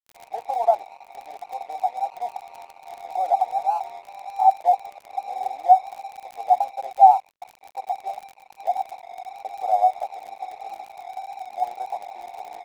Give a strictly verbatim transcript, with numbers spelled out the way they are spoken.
Ingreso Morales, el director de Mañana Cruz, de cinco de la mañana a doce del mediodía, el programa entrega información y análisis. Héctor Abad, satélite, que es el muy reconocido y querido